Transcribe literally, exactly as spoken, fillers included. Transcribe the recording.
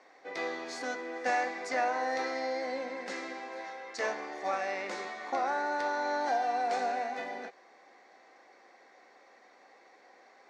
สุดแต่ใจจะไขว่คว้า